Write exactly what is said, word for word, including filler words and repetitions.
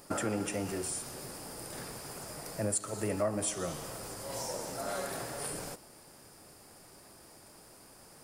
tuning changes, and it's called The Enormous Room.